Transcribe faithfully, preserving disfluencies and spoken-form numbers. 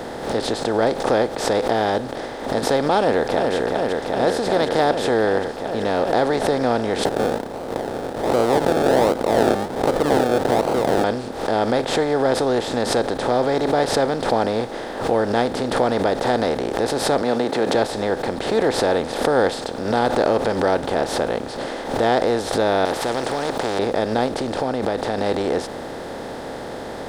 It's just a right click, say add, and say monitor capture. This is going to capture, you know, everything on your screen. Uh, make sure your resolution is set to twelve eighty by seven twenty or nineteen twenty by ten eighty. This is something you'll need to adjust in your computer settings first, not the open broadcast settings. That is uh, seven twenty p, and nineteen twenty by ten eighty is